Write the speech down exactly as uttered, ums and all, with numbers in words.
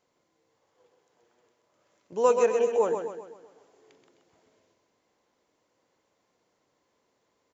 блогер николь